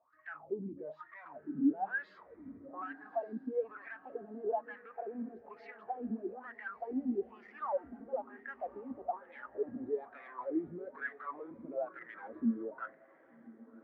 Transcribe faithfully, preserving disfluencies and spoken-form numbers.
tant públiques com privades, la conferència hidrogràfica de l'Ebre també preveu restriccions d'aigua i una campanya difícil a la part de la conca que té a Catalunya. La presidenta de l'organisme creu que el moment serà determinant, si m'equivoquen.